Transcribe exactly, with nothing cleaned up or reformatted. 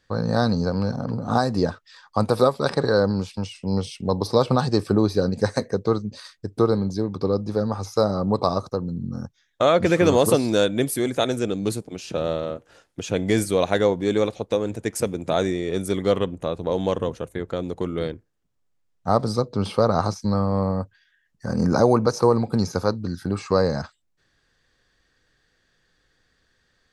يعني ده م- عادي يعني. هو انت في الاول وفي الاخر مش مش مش ما تبصلهاش من ناحيه الفلوس يعني ك- كتور التورنمنتس دي والبطولات دي فاهم، حاسسها متعه اكتر من اه مش كده كده، ما فلوس بس. اصلا نمسي يقول لي تعالى ننزل ننبسط، مش ه... مش هنجز ولا حاجه، وبيقول لي ولا تحط امل انت تكسب، انت عادي انزل جرب، انت هتبقى اول مره ومش عارف ايه والكلام ده كله يعني. اه بالظبط، مش فارقه، حاسس انه يعني الاول بس هو اللي ممكن يستفاد بالفلوس شويه يعني.